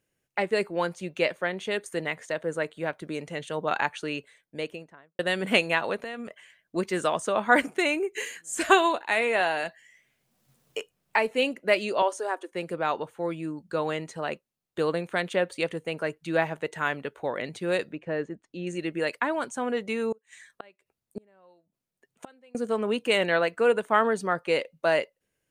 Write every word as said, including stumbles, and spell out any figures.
I feel like once you get friendships, the next step is like you have to be intentional about actually making time for them and hanging out with them, which is also a hard thing. So I uh I think that you also have to think about before you go into like building friendships, you have to think like, do I have the time to pour into it? Because it's easy to be like, I want someone to do like, you know, fun things with on the weekend or like go to the farmer's market. But